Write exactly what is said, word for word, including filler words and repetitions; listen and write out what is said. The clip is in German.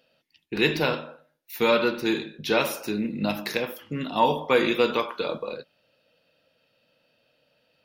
Ritter förderte Justin nach Kräften auch bei ihrer Doktorarbeit.